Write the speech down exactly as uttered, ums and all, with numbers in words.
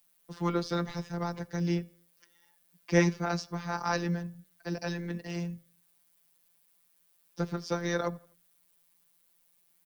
الرسول صلى الله عليه وسلم حث بعد قليل. كيف أصبح عالما؟ العلم من أين؟ طفل صغير أو